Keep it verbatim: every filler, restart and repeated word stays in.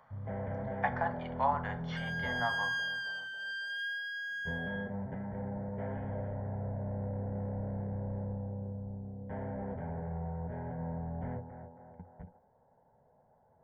I can't eat all the chicken abang.